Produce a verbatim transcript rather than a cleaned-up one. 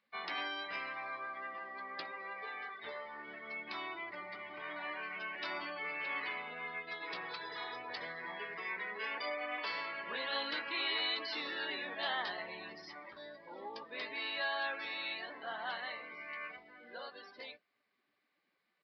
When I look into your eyes, oh baby, I realize love is taking